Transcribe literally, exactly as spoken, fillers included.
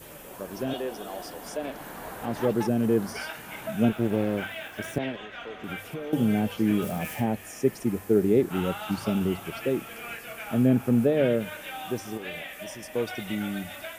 Representatives and also Senate. House Representatives went for the, the Senate was supposed to be killed and actually uh, passed sixty to thirty-eight. We have two senators per state. And then from there, this is what we have. This is supposed to be